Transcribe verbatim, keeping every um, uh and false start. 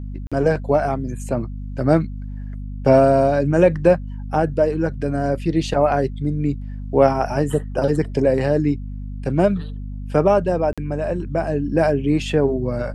ملاك واقع من السما، تمام. فالملاك ده قعد بقى يقول لك ده انا في ريشه وقعت مني وعايزك عايزك تلاقيها لي، تمام. فبعد بعد ما لقى بقى لقى الريشه و